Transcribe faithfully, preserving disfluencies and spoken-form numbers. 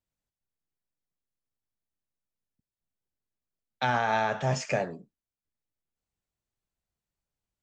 ああ、確かに。